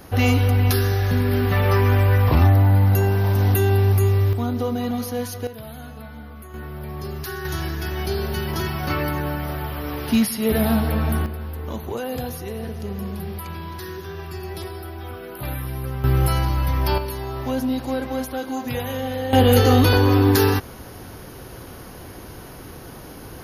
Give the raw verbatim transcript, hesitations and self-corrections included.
Cuando menos esperaba, quisiera no fuera cierto, pues mi cuerpo está cubierto